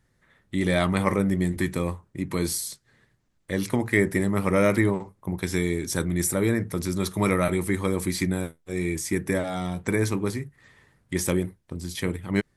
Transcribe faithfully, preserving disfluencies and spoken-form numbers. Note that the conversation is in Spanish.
y le da mejor rendimiento y todo. Y pues él como que tiene mejor horario, como que se, se administra bien, entonces no es como el horario fijo de oficina de siete a tres o algo así, y está bien, entonces chévere. A mí